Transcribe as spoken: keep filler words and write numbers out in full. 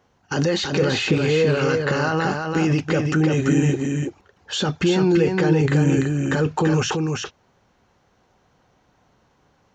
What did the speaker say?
Adesso la sciera la cala, vedi capune sapien le cane calconosconosco.